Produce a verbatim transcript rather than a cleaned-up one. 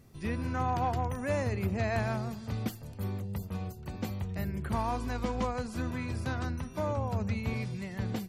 didn't already have. And cause never was the reason for the evening.